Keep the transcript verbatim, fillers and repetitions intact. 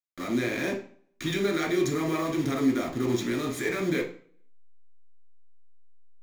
맞네. 기존의 라디오 드라마랑 좀 다릅니다. 들어보시면은 세련된